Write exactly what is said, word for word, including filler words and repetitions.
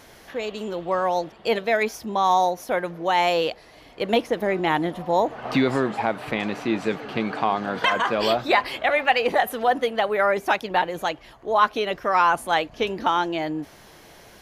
Creating the world in a very small sort of way, it makes it very manageable. Do you ever have fantasies of King Kong or Godzilla? Yeah, everybody, that's the one thing that we're always talking about is like walking across like King Kong and